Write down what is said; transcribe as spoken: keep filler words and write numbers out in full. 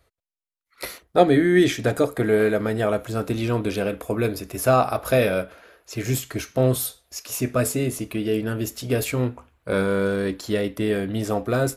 Non, mais oui, oui, je suis d'accord que le- la manière la plus intelligente de gérer le problème, c'était ça. Après, euh, c'est juste que je pense, ce qui s'est passé, c'est qu'il y a une investigation euh, qui a été euh, mise en place